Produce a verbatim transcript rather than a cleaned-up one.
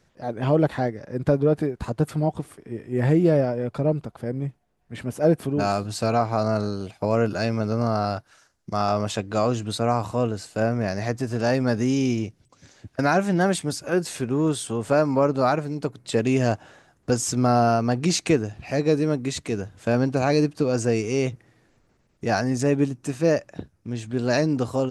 يعني هقول لك حاجه، انت دلوقتي اتحطيت في موقف، يا هي يا يا كرامتك، فاهمني؟ مش مساله لا فلوس. بصراحة انا الحوار القايمة ده انا ما ما شجعوش بصراحة خالص، فاهم؟ يعني حتة القايمة دي انا عارف انها مش مسألة فلوس، وفاهم برضو عارف ان انت كنت شاريها، بس ما ما تجيش كده الحاجة دي، ما تجيش كده، فاهم؟ انت الحاجة دي بتبقى زي ايه، يعني زي بالاتفاق، مش بالعند خالص.